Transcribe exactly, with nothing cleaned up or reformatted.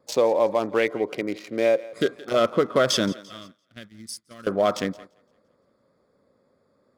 So of Unbreakable Kimmy Schmidt. Uh, quick question. Um, have you started watching?